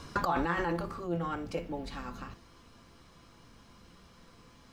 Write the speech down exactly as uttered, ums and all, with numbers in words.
ก่อนหน้านั้นก็คือนอนเจ็ดโมงเช้าค่ะ